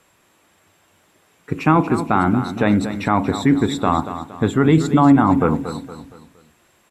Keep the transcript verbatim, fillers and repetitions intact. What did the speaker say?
Kochalka's band, James Kochalka Superstar, has released nine albums.